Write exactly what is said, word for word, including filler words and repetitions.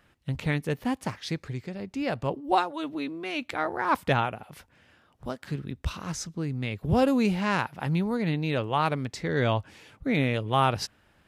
And Karen said, that's actually a pretty good idea, but what would we make our raft out of? What could we possibly make? What do we have? I mean, we're going to need a lot of material. We're going to need a lot of